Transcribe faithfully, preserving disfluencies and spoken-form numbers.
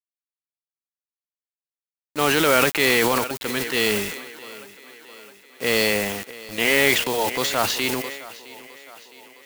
No, yo la verdad que, bueno, justamente eh, en Expo o cosas así, nunca